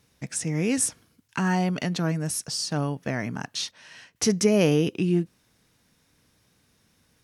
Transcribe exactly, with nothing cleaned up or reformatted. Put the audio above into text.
series. I'm enjoying this so very much. Today, you